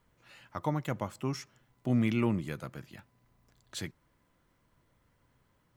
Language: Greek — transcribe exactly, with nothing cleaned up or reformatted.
Ακόμα και από αυτούς που μιλούν για τα παιδιά. Ξε...